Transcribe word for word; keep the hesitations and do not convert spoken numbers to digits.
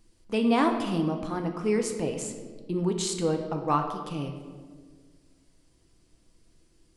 They now came upon a clear space in which stood a rocky cave.